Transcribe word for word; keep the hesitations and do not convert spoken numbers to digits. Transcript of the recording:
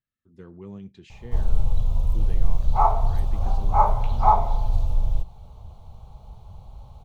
they're willing to share who they are, right? Because a lot of times